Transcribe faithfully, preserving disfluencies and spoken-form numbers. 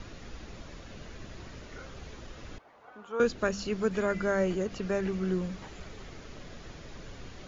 джой спасибо дорогая я тебя люблю